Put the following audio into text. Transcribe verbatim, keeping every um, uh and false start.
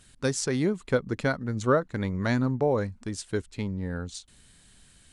They say you've kept the captain's reckoning, man and boy, these fifteen years.